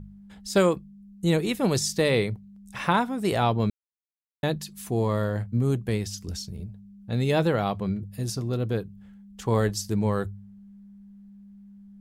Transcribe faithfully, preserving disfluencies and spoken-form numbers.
So, you know, even with Stay, half of the album meant for mood-based listening, and the other album is a little bit towards the more